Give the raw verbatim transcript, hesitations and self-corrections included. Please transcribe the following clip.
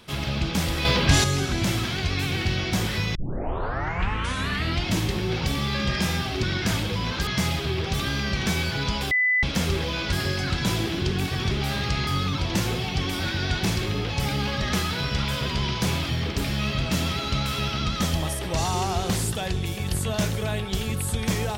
Москва, столица, границы